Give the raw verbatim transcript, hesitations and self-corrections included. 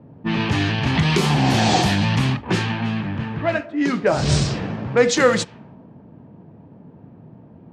Credit to you guys. Make sure we